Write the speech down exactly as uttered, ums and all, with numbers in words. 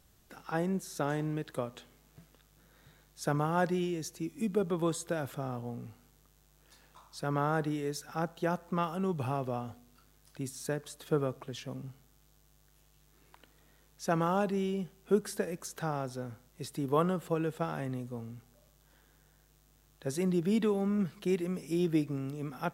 Einssein mit Gott. Samadhi ist die überbewusste Erfahrung. Samadhi ist Adhyatma Anubhava, die Selbstverwirklichung. Samadhi, höchste Ekstase, ist die wonnevolle Vereinigung. Das Individuum geht im Ewigen, im